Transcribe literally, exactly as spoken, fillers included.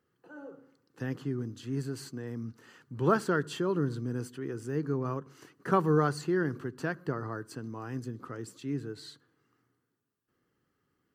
Thank you in Jesus' name. Bless our children's ministry as they go out. Cover us here and protect our hearts and minds in Christ Jesus.